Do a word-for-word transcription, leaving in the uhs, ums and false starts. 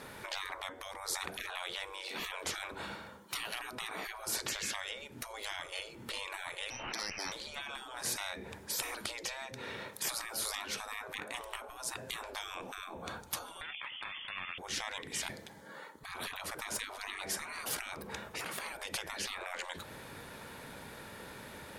گر به بروز علایمی همچون تغییر در حواس چشایی، بویایی، بینایی، یا لامس سرگیجه، سوزن سوزن شدن و انقباض اندام ها هوشیاری میشن. برخلاف تصور اکثر افراد، هر فردی که در زن رشد میکنه